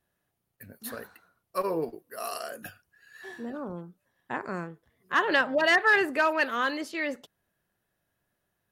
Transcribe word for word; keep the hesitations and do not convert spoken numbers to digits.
And it's like, oh God. No. Uh-uh. I don't know. Whatever is going on this year is